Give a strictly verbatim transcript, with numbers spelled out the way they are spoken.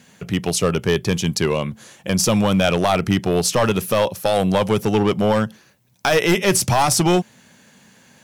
people started to pay attention to him, and someone that a lot of people started to fall, fall in love with a little bit more. I, it's possible.